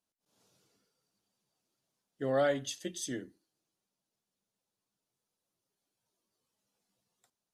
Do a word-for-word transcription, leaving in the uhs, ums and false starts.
Your age fits you.